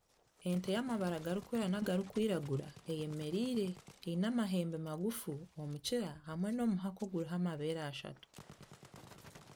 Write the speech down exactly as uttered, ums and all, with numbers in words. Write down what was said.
Ente y'amabara garikwera n'agarikwiragura eyemereire eine amahembe magufu, omukira hamwe n'omuhaka oguriho amabeere ashatu.